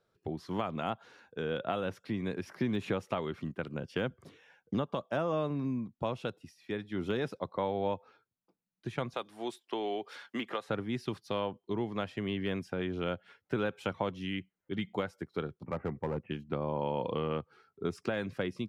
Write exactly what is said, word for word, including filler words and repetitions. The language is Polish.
pousuwana, ale screeny, screeny się ostały w internecie. No to Elon poszedł i stwierdził, że jest około tysiąc dwieście mikroserwisów, co równa się mniej więcej, że tyle przechodzi requesty, które potrafią polecieć do z client facing